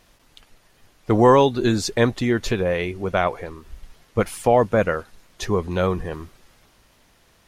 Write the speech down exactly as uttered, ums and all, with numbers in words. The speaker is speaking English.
The world is emptier today without him, but far better to have known him.